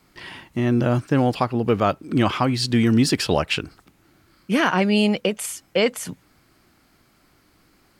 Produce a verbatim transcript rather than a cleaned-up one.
And uh, then we'll talk a little bit about, you know, how you do your music selection. Yeah, I mean, it's it's